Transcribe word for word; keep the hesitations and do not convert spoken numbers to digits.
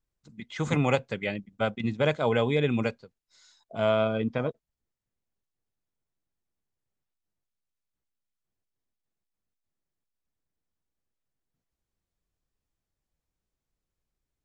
بتشوف المرتب، يعني بيبقى بالنسبه لك اولويه للمرتب. آه انت ب...